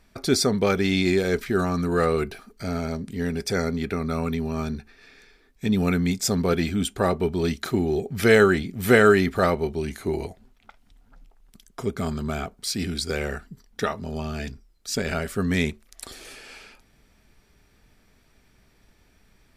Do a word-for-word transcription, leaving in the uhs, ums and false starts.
to somebody if you're on the road. Um, you're in a town, you don't know anyone, and you want to meet somebody who's probably cool. Very, very probably cool. Click on the map, see who's there, drop them a line, say hi for me.